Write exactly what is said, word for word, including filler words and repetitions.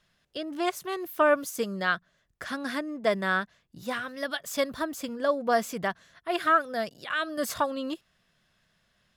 Investment ꯐꯔꯝꯁꯤꯡꯅ ꯈꯪꯍꯟꯗꯅ ꯌꯥꯝꯂꯕ ꯁꯦꯟꯐꯝꯁꯤꯡ ꯂꯧꯕ ꯑꯁꯤꯗ ꯑꯩꯍꯥꯛꯅ ꯌꯥꯝꯅ ꯁꯥꯎꯅꯤꯡꯢ ꯫